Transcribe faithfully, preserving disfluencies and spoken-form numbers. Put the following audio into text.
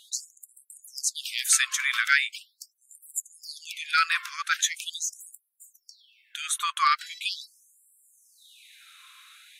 Century लगाई। दिल्ला ने बहुत अच्छा खेला। दोस्तों तो आप